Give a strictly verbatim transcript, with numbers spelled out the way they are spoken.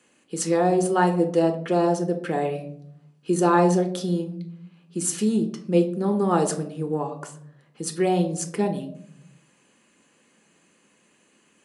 His hair is like the dead grass of the prairie. His eyes are keen. His feet make no noise when he walks. His brain is cunning.